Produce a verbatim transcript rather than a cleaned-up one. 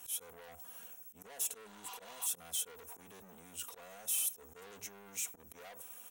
He said, well, you all still use glass? And I said, if we didn't use glass, the villagers would be out.